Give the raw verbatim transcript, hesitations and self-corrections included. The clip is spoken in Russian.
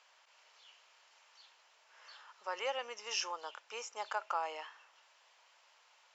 валера медвежонок песня какая